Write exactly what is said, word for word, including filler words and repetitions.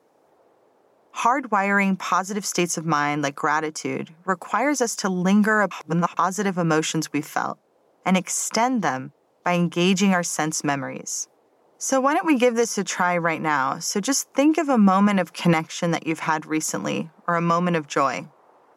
Hardwiring positive states of mind like gratitude requires us to linger upon the positive emotions we felt and extend them by engaging our sense memories. So why don't we give this a try right now? So just think of a moment of connection that you've had recently or a moment of joy.